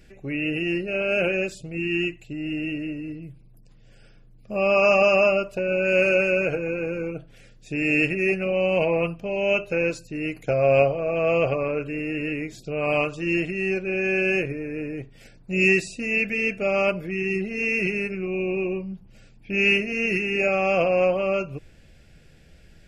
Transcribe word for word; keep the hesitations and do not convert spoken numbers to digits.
quies mihi. Pater, si non potesti calix transire, nisi bibam vilum fiat